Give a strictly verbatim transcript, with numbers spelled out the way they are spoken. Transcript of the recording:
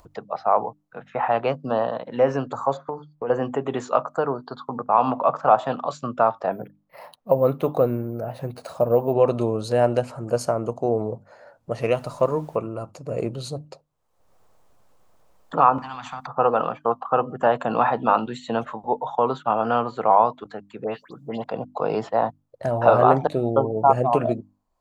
وتبقى صعبة. في حاجات ما لازم تخصص ولازم تدرس أكتر وتدخل بتعمق أكتر عشان أصلا تعرف تعملها. أو انتوا كان عشان تتخرجوا برضو زي عندنا في هندسة عندكم مشاريع تخرج ولا بتبقى ايه بالظبط؟ آه، عندنا مشروع تخرج. أنا مشروع التخرج بتاعي كان واحد ما عندوش سنان في بقه خالص، وعملنا له زراعات وتركيبات والدنيا كانت كويسة يعني. هو هل هبعت لك الصور انتوا هل بتاعته انتوا اللي على-